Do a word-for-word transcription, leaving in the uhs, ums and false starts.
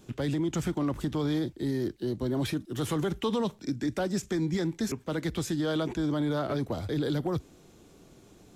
El país limítrofe con el objeto de, eh, eh, podríamos decir, resolver todos los detalles pendientes para que esto se lleve adelante de manera adecuada. El, el acuerdo